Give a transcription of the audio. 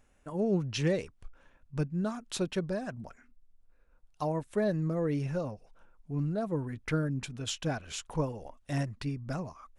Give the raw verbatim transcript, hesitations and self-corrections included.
An old jape, but not such a bad one. Our friend Murray Hill will never return to the status quo ante belloc.